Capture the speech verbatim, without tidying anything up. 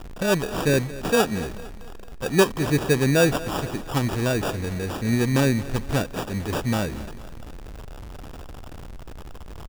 Herbert said, certainly. It looked as if there were no specific consolation in this, and he remained perplexed and dismayed.